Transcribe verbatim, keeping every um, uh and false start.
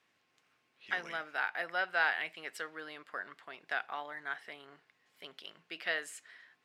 healing. I love that. I love that. And I think it's a really important point, that all or nothing thinking, because